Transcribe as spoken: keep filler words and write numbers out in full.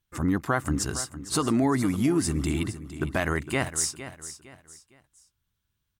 from your preferences. So the more you use Indeed, the better it gets.